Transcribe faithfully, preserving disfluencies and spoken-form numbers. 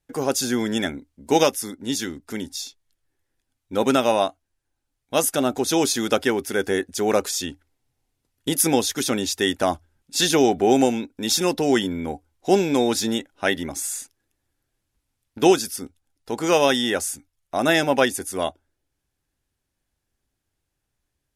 ひゃくはちじゅうにねんごがつにじゅうくにち、信長はわずかな小召集だけを連れて上洛し、いつも宿所にしていた四条坊門西の当院の本能寺に入ります。同日、徳川家康穴山梅雪は